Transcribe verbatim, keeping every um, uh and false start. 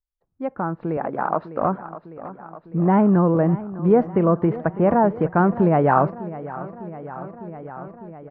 ja kansliajaostoa. Näin ollen Viestilotista keräys- ja kansliajaosto